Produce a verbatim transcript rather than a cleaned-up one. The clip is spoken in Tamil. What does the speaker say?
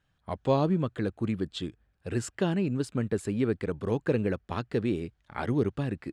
அப்பாவி மக்கள குறிவச்சு ரிஸ்கான இன்வெஸ்ட்மெண்ட்ட செய்ய வைக்கிற புரோக்கருங்கள பாக்கவே அருவருப்பா இருக்கு.